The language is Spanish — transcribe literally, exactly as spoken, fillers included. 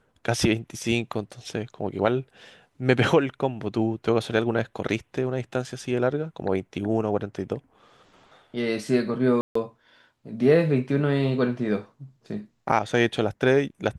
casi veinticinco, entonces como que igual me pegó el combo. ¿Tú, te casualidad alguna vez corriste una distancia así de larga, como veintiuno o cuarenta y dos? Eh, sí, he corrido diez, veintiuno y cuarenta y dos. Sí. Ah, o sea, he hecho las tres, las